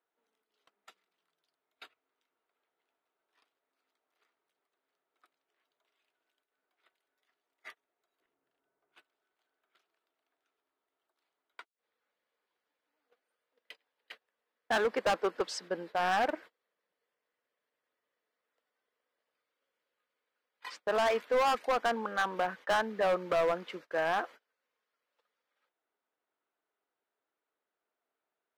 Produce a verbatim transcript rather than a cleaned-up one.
Lalu kita tutup sebentar. Setelah itu aku akan menambahkan daun bawang juga.